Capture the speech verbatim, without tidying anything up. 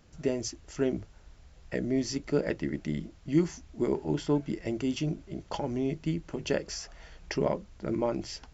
dance film and musical activities youths will also be engaging in community projects throughout the month